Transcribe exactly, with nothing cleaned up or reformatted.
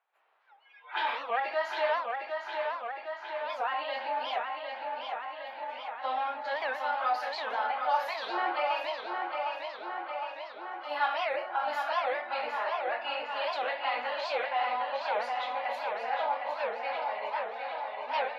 सारी लगी हुई है सारी लगी हुई है सारी लगी हुई है तो हम चलते हैं प्रोसेस बनाने प्रोसेस कि हमें अब इसका रेट पे डिसाइड करें कि ये जो रेक्टेंगल शेप है वो प्रोसेस में कैसे होगा तो हमको करने को पड़ेगा।